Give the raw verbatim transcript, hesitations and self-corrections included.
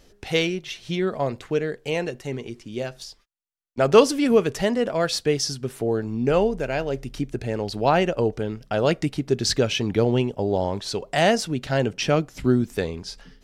page here on Twitter and at Tama A T Fs. Now, those of you who have attended our spaces before know that I like to keep the panels wide open. I like to keep the discussion going along. So as we kind of chug through things,